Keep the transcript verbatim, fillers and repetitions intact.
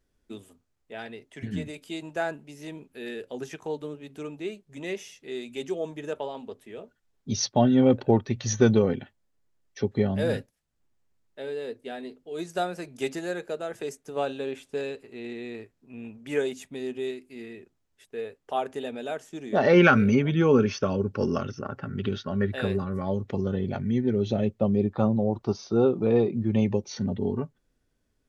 uzun. Yani Türkiye'dekinden bizim e, alışık olduğumuz bir durum değil. Güneş e, gece on birde falan batıyor. İspanya ve Portekiz'de de öyle. Çok iyi anlıyorum. Evet. Evet, evet, yani o yüzden mesela gecelere kadar festivaller işte e, m, bira içmeleri e, işte partilemeler Ya sürüyor. E, eğlenmeyi biliyorlar işte Avrupalılar zaten biliyorsun evet, Amerikalılar ve Avrupalılar eğlenmeyi bilir. Özellikle Amerika'nın ortası ve güneybatısına doğru.